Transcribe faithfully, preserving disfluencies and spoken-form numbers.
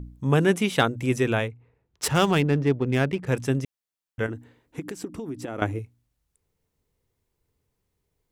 मन जी शांतीअ जे लाइ छह महीननि जे बुनियादी ख़र्चनि जी करणु हिकु सुठो वीचारु आहे।